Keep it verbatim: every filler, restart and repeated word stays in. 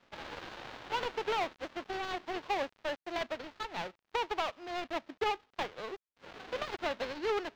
One of the blogs was the V I P horse for a celebrity hangout. Talk about made-up job titles. You might as well be a unicorn.